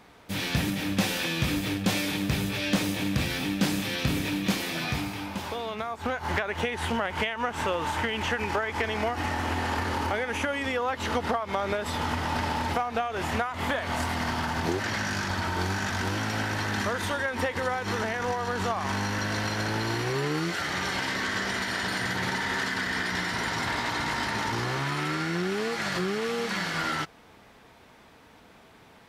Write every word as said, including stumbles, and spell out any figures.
Little announcement, I got a case for my camera so the screen shouldn't break anymore. I'm going to show you the electrical problem on this. Found out it's not fixed. First we're going to take a ride with the hand warmers off.